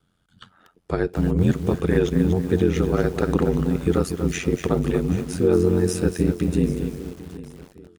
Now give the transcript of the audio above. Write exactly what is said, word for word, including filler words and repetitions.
Поэтому мир по-прежнему переживает огромные и растущие проблемы, связанные с этой эпидемией.